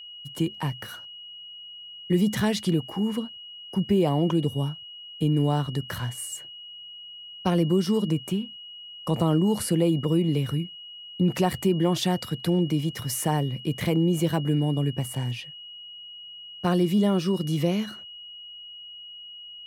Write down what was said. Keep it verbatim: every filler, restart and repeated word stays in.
âcre. Le vitrage qui le couvre, coupé à angle droit, est noir de crasse. Par les beaux jours d'été, quand un lourd soleil brûle les rues, une clarté blanchâtre tombe des vitres sales et traîne misérablement dans le passage. Par les vilains jours d'hiver,